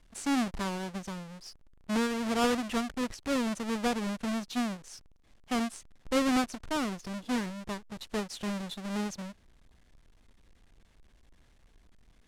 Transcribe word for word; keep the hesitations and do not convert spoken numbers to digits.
seen the power of his arms. Murray had already drunk the experience of a veteran from his genius. Hence, they were not surprised on hearing that which filled strangers with amazement.